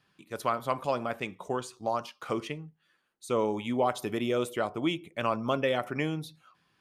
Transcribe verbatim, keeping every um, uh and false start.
That's why I'm, so I'm calling my thing course launch coaching. So you watch the videos throughout the week, and on Monday afternoons,